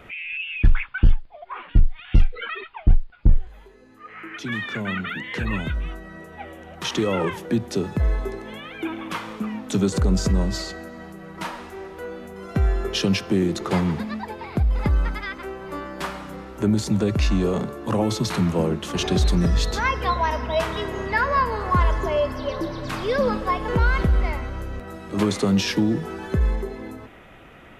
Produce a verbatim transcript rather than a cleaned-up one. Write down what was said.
Genie, komm, come on. Steh auf, bitte. Du wirst ganz nass. Schon spät, komm. Wir müssen weg hier, raus aus dem Wald, verstehst du nicht? I don't want to play with you. No one will want to play with you. You look like a monster. Wo ist dein Schuh?